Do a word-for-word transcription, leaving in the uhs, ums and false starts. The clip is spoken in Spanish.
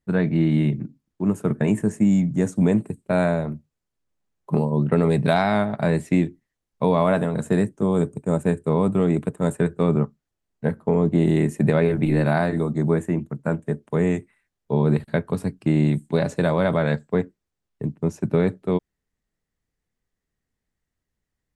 Otra que uno se organiza así, ya su mente está como cronometrada a decir, oh, ahora tengo que hacer esto, después tengo que hacer esto otro y después tengo que hacer esto otro. No es como que se te vaya a olvidar algo que puede ser importante después o dejar cosas que puedes hacer ahora para después. Entonces todo esto